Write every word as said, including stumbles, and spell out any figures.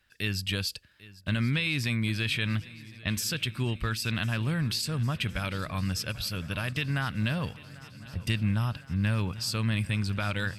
is just an amazing musician and such a cool person, and I learned so much about her on this episode that I did not know. I did not know so many things about her,